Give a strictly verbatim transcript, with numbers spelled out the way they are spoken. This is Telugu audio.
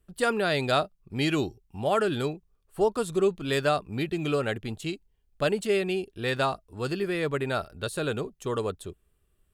ప్రత్యామ్నాయంగా, మీరు మోడల్ను ఫోకస్ గ్రూప్ లేదా మీటింగులో నడిపించి, పనిచేయని లేదా వదిలివేయబడిన దశలను చూడవచ్చు.